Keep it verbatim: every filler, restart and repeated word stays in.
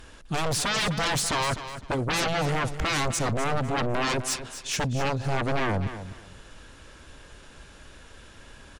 I am sorry, dear sir, that when you have parents of honorable merits should not have an arm.